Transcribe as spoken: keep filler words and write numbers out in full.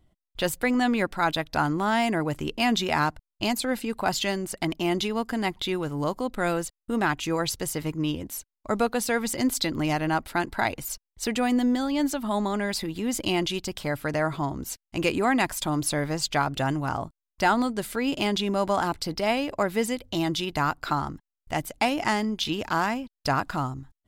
Just bring them your project online or with the Angie app, answer a few questions, and Angie will connect you with local pros who match your specific needs. Or book a service instantly at an upfront price. So join the millions of homeowners who use Angie to care for their homes and get your next home service job done well. Download the free Angie mobile app today or visit Angie dot com. That's A N G I dot com.